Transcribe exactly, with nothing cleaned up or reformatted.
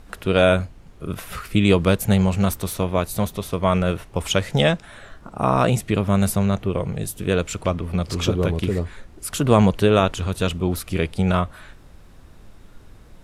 które w chwili obecnej można stosować, są stosowane powszechnie, a inspirowane są naturą. Jest wiele przykładów w naturze skrzydła takich. Motyla. Skrzydła motyla, czy chociażby łuski rekina.